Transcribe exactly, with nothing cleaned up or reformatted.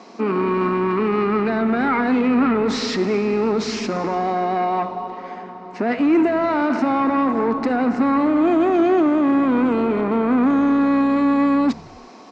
إن مع العسر يسرا فإذا فرغت فانصب